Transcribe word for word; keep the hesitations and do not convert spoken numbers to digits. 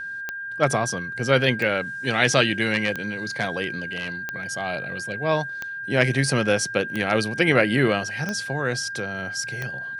That's awesome, because I think, uh, you know, I saw you doing it, and it was kind of late in the game when I saw it. I was like, well, you know, I could do some of this, but, you know, I was thinking about you. I was like, how does Forrest uh, scale?